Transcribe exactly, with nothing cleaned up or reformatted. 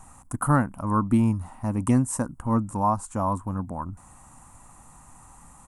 The current of our being had again set toward the lost Giles Winterbourne.